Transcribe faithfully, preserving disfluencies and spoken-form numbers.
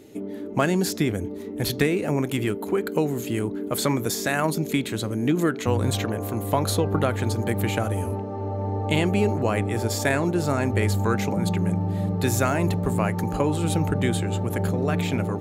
My name is Steven, and today I'm going to give you a quick overview of some of the sounds and features of a new virtual instrument from Funk Soul Productions and Big Fish Audio. Ambient White is a sound design-based virtual instrument designed to provide composers and producers with a collection of